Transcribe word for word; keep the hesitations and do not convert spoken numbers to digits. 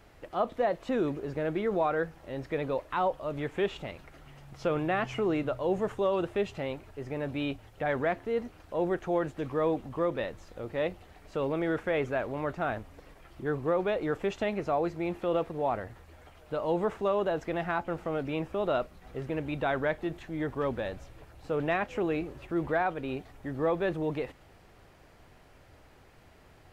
Up that tube is going to be your water, and it's going to go out of your fish tank. So naturally, the overflow of the fish tank is going to be directed over towards the grow grow beds. Okay. So let me rephrase that one more time. Your grow bed, your fish tank is always being filled up with water. The overflow that's going to happen from it being filled up is going to be directed to your grow beds. So naturally, through gravity, your grow beds will get